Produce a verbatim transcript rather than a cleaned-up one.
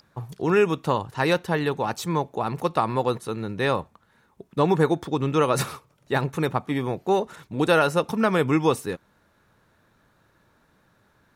오늘부터 다이어트 하려고 아침 먹고 아무것도 안 먹었었는데요. 너무 배고프고 눈 돌아가서 양푼에 밥 비벼 먹고 모자라서 컵라면에 물 부었어요.